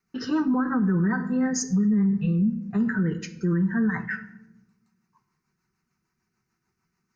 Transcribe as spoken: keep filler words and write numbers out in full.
became one of the wealthiest women in Anchorage during her life.